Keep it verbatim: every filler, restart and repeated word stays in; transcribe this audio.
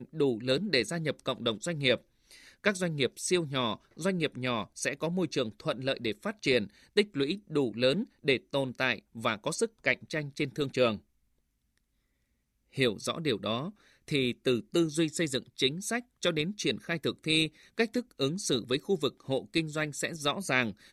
đủ lớn để gia nhập cộng đồng doanh nghiệp. Các doanh nghiệp siêu nhỏ, doanh nghiệp nhỏ sẽ có môi trường thuận lợi để phát triển, tích lũy đủ lớn để tồn tại và có sức cạnh tranh trên thương trường. Hiểu rõ điều đó, thì từ tư duy xây dựng chính sách cho đến triển khai thực thi, cách thức ứng xử với khu vực hộ kinh doanh sẽ rõ ràng